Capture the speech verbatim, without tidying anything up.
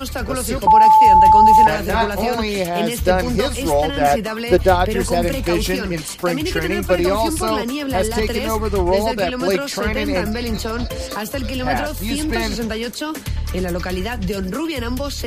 obstáculos fijo por accidente condiciona la circulación en este punto es transitable, pero con precaución. También hay que tener precaución por la niebla en la tres, desde el kilómetro setenta en Belinchón hasta el kilómetro ciento sesenta y ocho en la localidad de Honrubia, en ambos